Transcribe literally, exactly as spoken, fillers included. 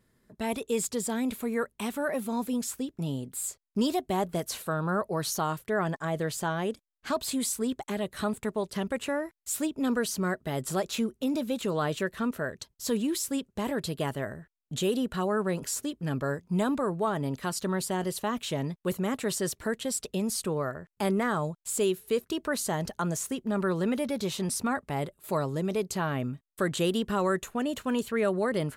Bed is designed for your ever-evolving sleep needs. Need a bed that's firmer or softer on either side? Helps you sleep at a comfortable temperature? Sleep Number Smart Beds let you individualize your comfort, so you sleep better together. J D Power ranks Sleep Number number one in customer satisfaction with mattresses purchased in-store. And now, save fifty percent on the Sleep Number Limited Edition Smart Bed for a limited time. For J D Power twenty twenty-three award information,